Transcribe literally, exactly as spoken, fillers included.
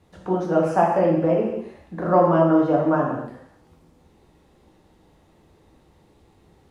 punts del Sacre Imperi Romanogermànic.